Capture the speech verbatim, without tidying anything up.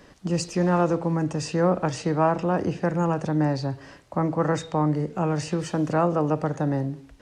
Gestionar la documentació, arxivar-la i fer-ne la tramesa, quan correspongui, a l'Arxiu Central del Departament.